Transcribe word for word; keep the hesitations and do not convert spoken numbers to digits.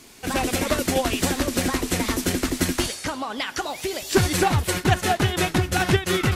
Come on now, come on, feel it. Turn it up. Let's get it.